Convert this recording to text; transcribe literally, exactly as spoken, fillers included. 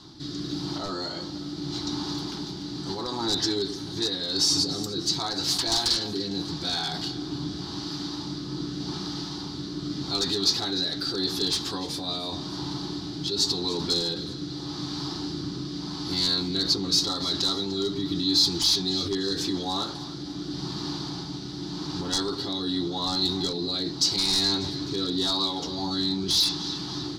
Alright. And what I'm going to do with this is I'm going to tie the fat end in at the back. That'll give us kind of that crayfish profile, just a little bit. And next I'm going to start my dubbing loop. You could use some chenille here if you want. Whatever color you want. You can go light tan, pale yellow, orange,